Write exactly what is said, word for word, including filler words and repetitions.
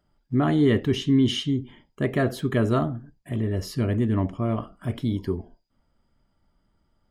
Mariée à Toshimichi Takatsukasa, elle est la sœur aînée de l'empereur Akihito.